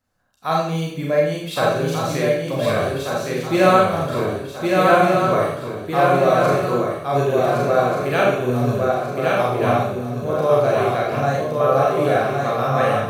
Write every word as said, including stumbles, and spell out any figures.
आंनि बिमायनि फिसाजो सासे दंमोन बिराद आंखौ बिराद बुंबाय आबौआ जोंखौ आबौआ जोंबा बिराद बुङोबा बिराद बिराद मटर गारि गाखोनाय माला फैया माला माया